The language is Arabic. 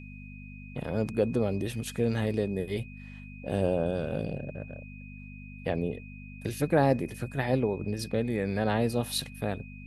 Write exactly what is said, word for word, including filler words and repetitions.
يعني انا بجد ما عنديش مشكله نهائي، لان ايه، آه يعني الفكره عادي، الفكره حلوه بالنسبه لي، ان انا عايز افصل فعلا.